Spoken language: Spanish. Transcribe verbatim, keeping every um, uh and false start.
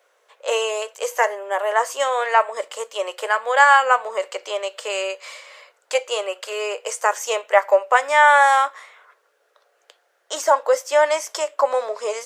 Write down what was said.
eh, estar en una relación, la mujer que tiene que enamorar, la mujer que tiene que, que tiene que estar siempre acompañada. Y son cuestiones que como mujeres